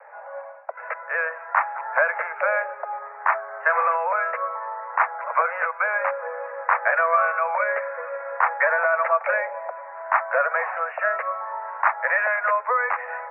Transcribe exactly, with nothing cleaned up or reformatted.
Yeah, had to keep fast. Came a long way. I'm fucking your bitch. Ain't no running no way. Got a lot on my plate. Gotta make sure it's shake. And it ain't no break.